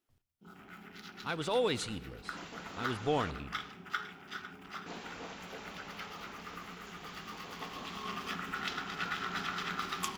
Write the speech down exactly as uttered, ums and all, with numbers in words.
I was always heedless. I was born heedless.